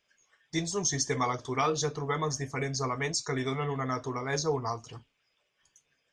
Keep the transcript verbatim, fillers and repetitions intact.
Dins d'un sistema electoral ja trobem els diferents elements que li donen una naturalesa a un altre.